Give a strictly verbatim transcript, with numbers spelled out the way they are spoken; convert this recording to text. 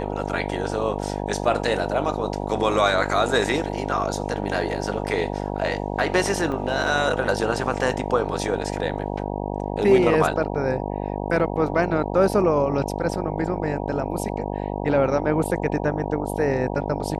Pero tranquilo, eso es parte de la trama, como, como lo acabas de decir. Y no, eso termina bien. Solo que hay, hay veces en una relación hace falta ese tipo de emociones, créeme. Es muy Sí, es normal. parte de... Pero pues bueno, todo eso lo, lo expresa uno mismo mediante la música. Y la verdad me gusta que a ti también te guste tanta música